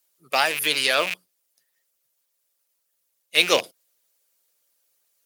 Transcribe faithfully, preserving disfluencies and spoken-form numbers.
by video. Engel.